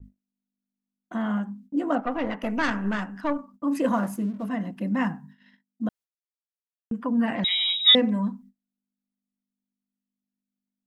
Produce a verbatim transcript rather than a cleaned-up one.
Ờ, nhưng mà có phải là cái mảng mảng không không chị hỏi xíu, có phải là cái mảng m công nghệ thêm, đúng không?